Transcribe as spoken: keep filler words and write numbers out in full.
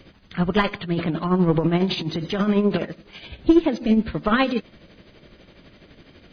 I would like to make an honourable mention to John Inglis. He has been provided